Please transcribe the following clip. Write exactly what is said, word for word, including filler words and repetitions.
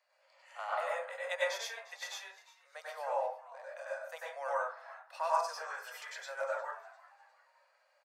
Um, and, and, and it should, it should make you all uh, think more positively of the future, so that we're